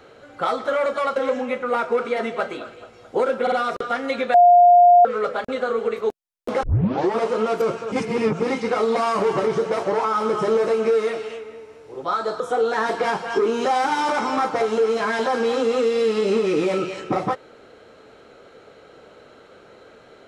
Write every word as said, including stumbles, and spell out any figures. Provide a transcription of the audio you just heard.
കൽത്തറോടത്തോളത്തിൽ മുങ്ങിയിട്ടുള്ള ആ കോട്ടിയാധിപതി ഒരു ഗ്ലാസ് തണ്ണിക്ക് തണ്ണി തറു കുടിക്കും പിടിച്ചിട്ട് അള്ളാഹു പരിശുദ്ധ ഖുർആനിൽ ചെല്ലടെങ്കിൽ